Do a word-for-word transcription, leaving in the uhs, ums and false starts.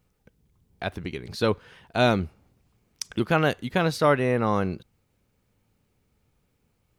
at the beginning. So um, you kind of you kind of start in on